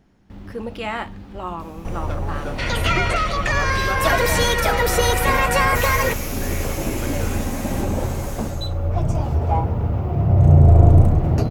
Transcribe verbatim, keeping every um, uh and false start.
คือเมื่อกี้ลองลองตาม